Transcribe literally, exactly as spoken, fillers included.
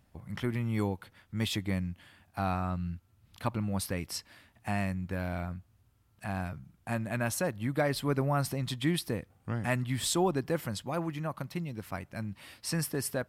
including New York, Michigan, um, a couple more states. And, uh, uh, and, and I said, you guys were the ones that introduced it. Right. And you saw the difference. Why would you not continue the fight? And since they step